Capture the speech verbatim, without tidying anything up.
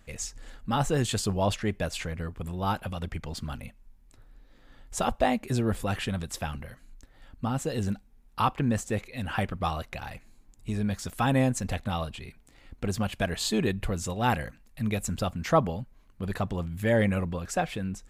case. Masa is just a Wall Street bets trader with a lot of other people's money. SoftBank is a reflection of its founder. Masa is an optimistic and hyperbolic guy. He's a mix of finance and technology, but is much better suited towards the latter and gets himself in trouble, with a couple of very notable exceptions,